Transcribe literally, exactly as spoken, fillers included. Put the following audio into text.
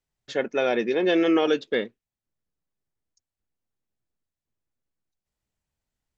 शर्त लगा रही थी ना जनरल नॉलेज पे।